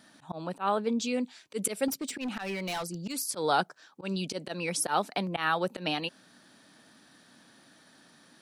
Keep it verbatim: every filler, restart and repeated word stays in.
home with Olive and June, the difference between how your nails used to look when you did them yourself and now with the mani.